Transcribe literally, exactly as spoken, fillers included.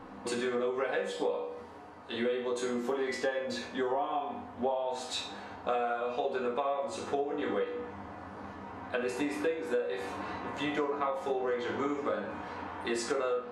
To do an overhead squat, are you able to fully extend your arm whilst uh, holding the bar and supporting your weight? And it's these things that if, if you don't have full range of movement, it's going to